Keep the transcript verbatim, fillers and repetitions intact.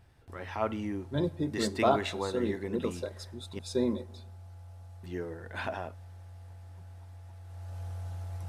right? How do you Many people distinguish whether sorry, you're going to be... Middlesex must have seen it. Your... Uh,